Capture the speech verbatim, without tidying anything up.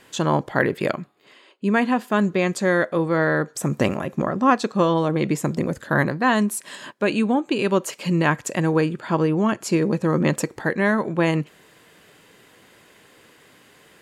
part of you. You might have fun banter over something like more logical or maybe something with current events, but you won't be able to connect in a way you probably want to with a romantic partner when